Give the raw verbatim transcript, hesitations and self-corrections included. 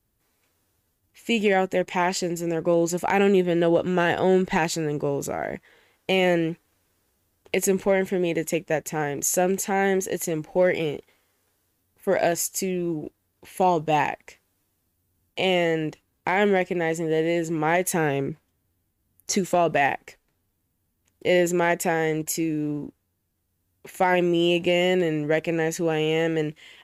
figure out their passions and their goals if I don't even know what my own passion and goals are? And it's important for me to take that time. Sometimes it's important for us to fall back. And I'm recognizing that it is my time to fall back. It is my time to find me again and recognize who I am. And